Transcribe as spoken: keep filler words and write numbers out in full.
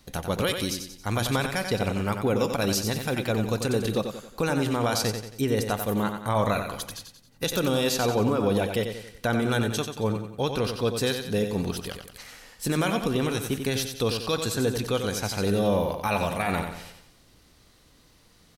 Toyota cuatro X. Ambas marcas llegaron a un acuerdo para diseñar y fabricar un coche eléctrico con la misma base y de esta forma ahorrar costes. Esto no es algo nuevo, ya que también lo han hecho con otros coches de combustión. Sin embargo, podríamos decir que estos coches eléctricos les ha salido algo rana.